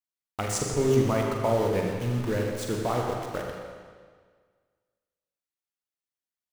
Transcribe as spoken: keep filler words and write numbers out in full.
I suppose you might call it an inbred survival threat.